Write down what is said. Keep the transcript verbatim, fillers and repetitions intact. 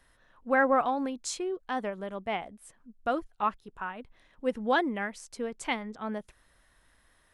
where were only two other little beds, both occupied, with one nurse to attend on the th